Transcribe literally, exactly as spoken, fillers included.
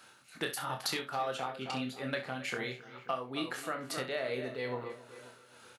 the top two college hockey teams in the country a week from today, the day we're